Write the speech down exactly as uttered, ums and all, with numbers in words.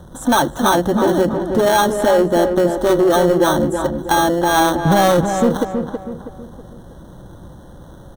Smart time to do I say that they're still the only ones, and uh, well,